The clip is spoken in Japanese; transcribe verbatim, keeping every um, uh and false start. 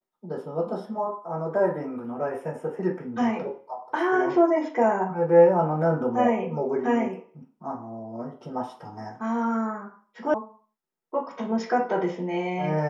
そうですね、私もあのダイビングのライセンスフィリピンではい。取ったんですけああ、ど、そうですか。それであの何度もはい。潜りにはい。あの行きましたね。ああ、すごく楽しかったですね。え